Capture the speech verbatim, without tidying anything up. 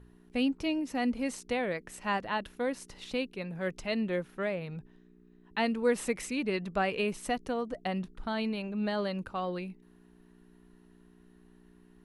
Faintings and hysterics had at first shaken her tender frame, and were succeeded by a settled and pining melancholy.